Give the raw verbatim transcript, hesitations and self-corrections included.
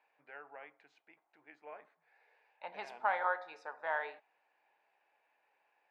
their right to speak to his life. And his and, priorities are very